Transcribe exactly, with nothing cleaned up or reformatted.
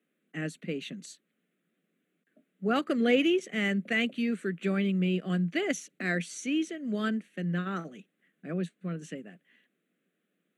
as patients. Welcome, ladies, and thank you for joining me on this, our season one finale. I always wanted to say that.